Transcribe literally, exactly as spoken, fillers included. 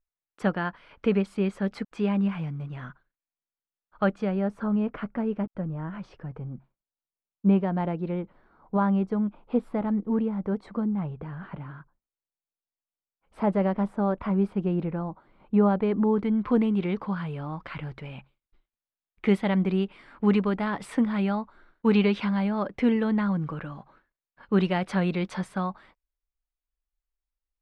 저가 데베스에서 죽지 아니하였느냐? 어찌하여 성에 가까이 갔더냐 하시거든. 내가 말하기를 왕의 종 햇사람 우리아도 죽었나이다 하라. 사자가 가서 다윗에게 이르러 요압의 모든 보낸 일을 고하여 가로되, 그 사람들이 우리보다 승하여 우리를 향하여 들로 나온 고로 우리가 저희를 쳐서